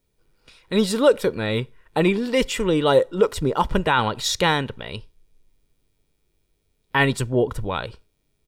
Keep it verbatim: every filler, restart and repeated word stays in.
And he just looked at me, and he literally, like, looked me up and down, like, scanned me. And he just walked away.